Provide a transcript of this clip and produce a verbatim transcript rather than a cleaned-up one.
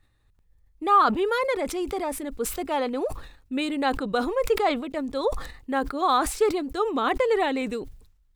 నా అభిమాన రచయిత రాసిన పుస్తకాలను మీరు నాకు బహుమతిగా ఇవ్వటంతో నాకు ఆశ్చర్యంతో మాటలు రాలేదు.